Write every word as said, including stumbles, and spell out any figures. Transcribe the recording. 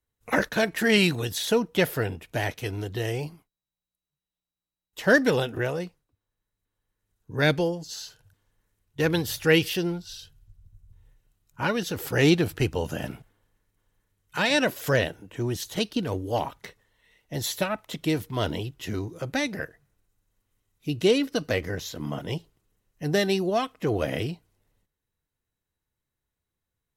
Our country was so different back in the day. Turbulent, really. Rebels, demonstrations. I was afraid of people then. I had a friend who was taking a walk and stopped to give money to a beggar. He gave the beggar some money, and then he walked away.